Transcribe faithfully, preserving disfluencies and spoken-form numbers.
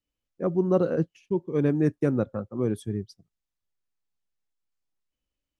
Ya bunlar e, çok önemli etkenler kanka, böyle söyleyeyim sana.